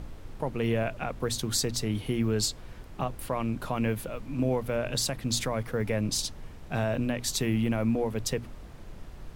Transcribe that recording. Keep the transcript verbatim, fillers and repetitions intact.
probably uh, at Bristol City, he was up front, kind of more of a, a second striker against, uh, next to, you know, more of a tip